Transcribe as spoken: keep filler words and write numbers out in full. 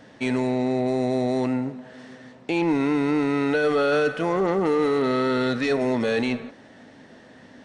إنما تنذر من